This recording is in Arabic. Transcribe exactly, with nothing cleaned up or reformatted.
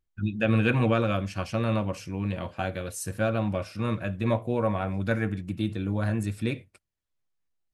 ده من غير مبالغة، مش عشان انا برشلوني او حاجة، بس فعلا برشلونة مقدمة كورة مع المدرب الجديد اللي هو هانزي فليك.